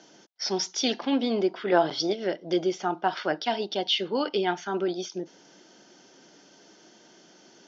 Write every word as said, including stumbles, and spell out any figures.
Son style combine des couleurs vives, des dessins parfois caricaturaux et un symbolisme